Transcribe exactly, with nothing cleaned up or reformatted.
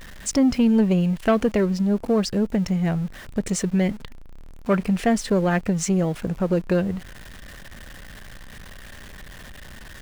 Constantine Levine felt that there was no course open to him but to submit, or to confess to a lack of zeal for the public good.